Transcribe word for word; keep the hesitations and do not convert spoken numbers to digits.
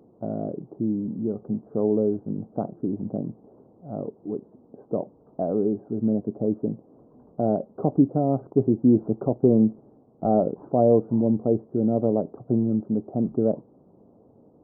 uh, to your controllers and factories and things, uh, which stop errors with minification. Uh, copy task, this is used for copying uh, files from one place to another, like copying them from the temp direct